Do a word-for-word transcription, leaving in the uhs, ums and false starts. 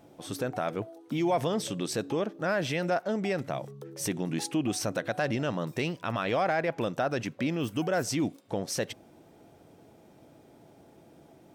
sustentável e o avanço do setor na agenda ambiental. Segundo o estudo, Santa Catarina mantém a maior área plantada de pinos do Brasil, com sete